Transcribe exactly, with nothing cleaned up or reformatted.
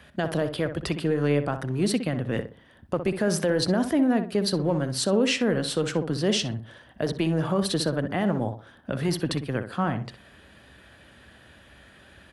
Not that I care particularly about the music end of it, but because there is nothing that gives a woman so assured a social position as being the hostess of an animal of his particular kind.